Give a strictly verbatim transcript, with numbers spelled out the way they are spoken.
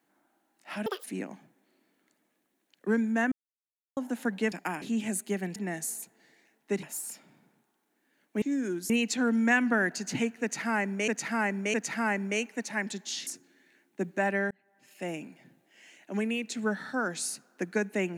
How did it feel? Remember all of the forgiveness he has given us. That is, when you choose, you need to remember to take the time, make the time, make the time, make the time to choose the better thing. And we need to rehearse the good things